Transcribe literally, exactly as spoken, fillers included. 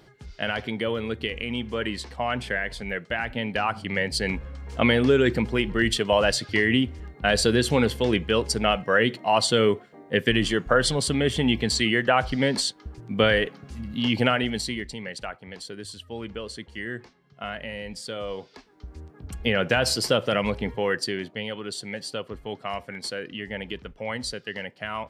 and I can go and look at anybody's contracts and their back-end documents, and I mean, literally complete breach of all that security. Uh, so this one is fully built to not break. Also, if it is your personal submission, you can see your documents, but you cannot even see your teammates' documents. So this is fully built secure. Uh, and so, you know, that's the stuff that I'm looking forward to, is being able to submit stuff with full confidence that you're going to get the points, that they're going to count,